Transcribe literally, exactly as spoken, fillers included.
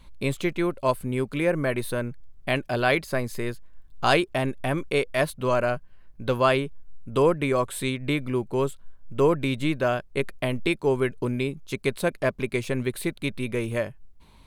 Institute of nuclear medicine and allied sciences I N M A S ਦੁਆਰਾ ਦਵਾਈ ਦੋ ਡੀਔਕਸੀ D glucose ਦੋ D G ਦਾ ਇੱਕ anti Covid ਉੱਨੀ ਚਿਕਿਤਸਕ ਐਪਲੀਕੇਸ਼ਨ ਵਿਕਸਿਤ ਕੀਤੀ ਗਈ ਹੈ।